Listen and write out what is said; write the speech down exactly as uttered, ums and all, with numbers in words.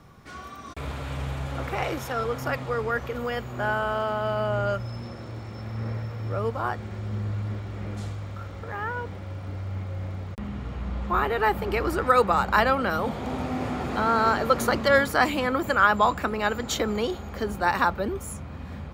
Okay, so it looks like we're working with uh, robot crab. Why did I think it was a robot? I don't know. Uh, it looks like there's a hand with an eyeball coming out of a chimney, because that happens.